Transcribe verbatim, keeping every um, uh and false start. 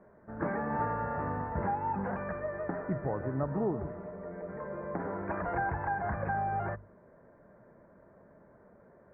I poziv na bluz.